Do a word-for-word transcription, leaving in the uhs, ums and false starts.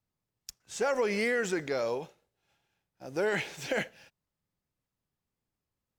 Several years ago, uh, there, there,